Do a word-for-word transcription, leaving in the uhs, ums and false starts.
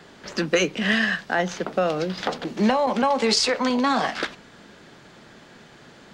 To be, I suppose. No, no, there's certainly not.